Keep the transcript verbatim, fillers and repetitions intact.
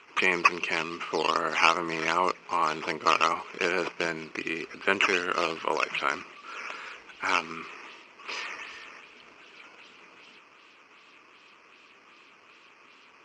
James and Kim, for having me out on Zangaro. It has been the adventure of a lifetime. Um,